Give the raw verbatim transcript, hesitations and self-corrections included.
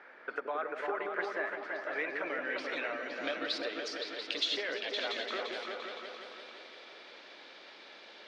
At the bottom, forty percent of income earners in our member states can share in economic growth.